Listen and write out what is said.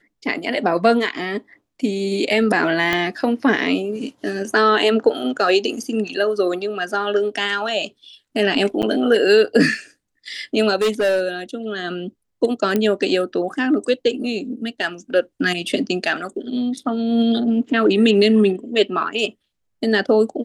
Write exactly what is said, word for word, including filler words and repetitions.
Chả Nhã lại bảo vâng ạ. Thì em bảo là không phải, do em cũng có ý định xin nghỉ lâu rồi nhưng mà do lương cao ấy, nên là em cũng lưỡng lự. Nhưng mà bây giờ nói chung là cũng có nhiều cái yếu tố khác nó quyết định ấy. Mấy cả một đợt này chuyện tình cảm nó cũng không theo ý mình nên mình cũng mệt mỏi ấy. Nên là thôi cũng